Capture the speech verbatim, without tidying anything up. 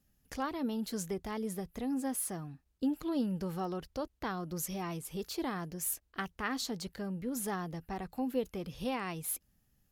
Claramente os detalhes da transação, incluindo o valor total dos reais retirados, a taxa de câmbio usada para converter reais